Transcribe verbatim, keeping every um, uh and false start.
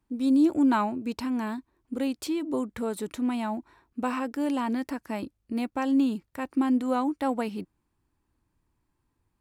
बिनि उनाव बिथाङा ब्रैथि बौद्ध जथुम्मायाव बाहागो लानो थाखाय नेपालनि काठमान्दुआव दावबायहैदोंमोन।